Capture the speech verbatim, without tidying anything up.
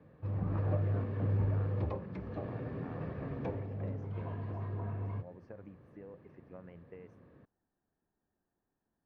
Nuovo servizio effettivamente